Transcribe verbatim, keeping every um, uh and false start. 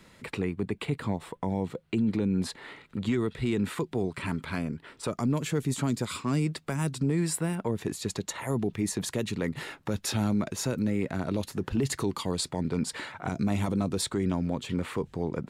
with the kick-off of England's European football campaign. So I'm not sure if he's trying to hide bad news there or if it's just a terrible piece of scheduling, but um, certainly uh, a lot of the political correspondents uh, may have another screen on watching the football at